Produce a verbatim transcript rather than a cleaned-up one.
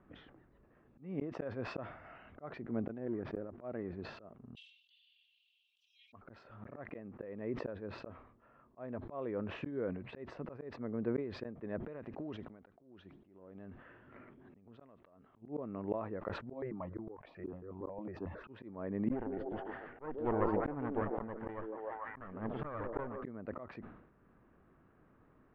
Niin, itse asiassa kaksikymmentäneljä siellä Pariisissa rakenteinen, itse asiassa aina paljon syönyt, sata seitsemänkymmentäviisi senttinen ja peräti kuusikymmentäkuusi kiloinen, niin kuin sanotaan, luonnonlahjakas voimajuoksija, jolla oli se susimainen irvistys. Jolla oli kymmenentuhatta metriä, näin saada kolmekymmentäkaksi